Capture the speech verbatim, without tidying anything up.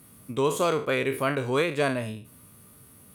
ਦੋ ਸੌ ਰੁਪਏ, ਰਿਫੰਡ ਹੋਏ ਜਾਂ ਨਹੀਂ?